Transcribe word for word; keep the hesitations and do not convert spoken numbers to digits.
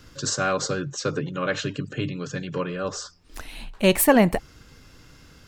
to sale so, so that you're not actually competing with anybody else. Excellent.